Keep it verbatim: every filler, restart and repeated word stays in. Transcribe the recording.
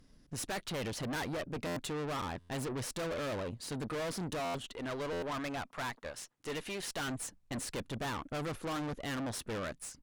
The spectators had not yet begun to arrive, as it was still early, so the girls indulged in a little warming-up practice, did a few stunts, and skipped about, overflowing with animal spirits.